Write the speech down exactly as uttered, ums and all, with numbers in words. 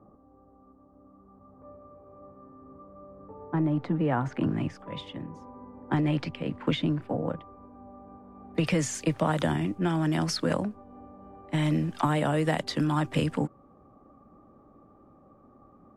I need to be asking these questions. I need to keep pushing forward. Because if I don't, no one else will. And I owe that to my people.